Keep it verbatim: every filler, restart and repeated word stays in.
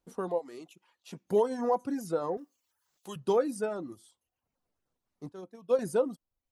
formalmente, te ponho em uma prisão por dois anos. Então eu tenho dois anos